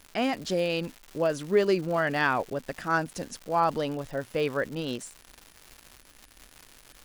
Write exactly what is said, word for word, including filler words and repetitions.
Aunt Jane was really worn out with the constant squabbling with her favorite niece.